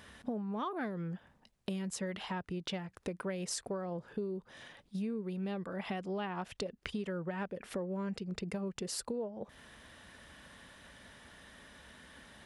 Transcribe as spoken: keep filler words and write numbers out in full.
"Oh, Marm," answered Happy Jack the Gray Squirrel, who, you remember, had laughed at Peter Rabbit for wanting to go to school.